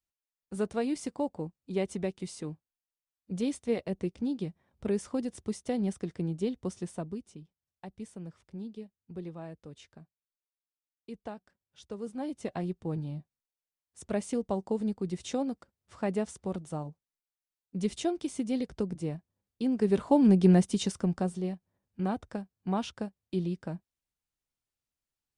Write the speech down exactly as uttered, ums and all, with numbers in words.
За твою сикоку я тебя кюсю. Действие этой книги происходит спустя несколько недель после событий, описанных в книге «Болевая точка». «Итак, что вы знаете о Японии?» – спросил полковник у девчонок, входя в спортзал. Девчонки сидели кто где. Инга верхом на гимнастическом козле, Натка, Машка и Лика.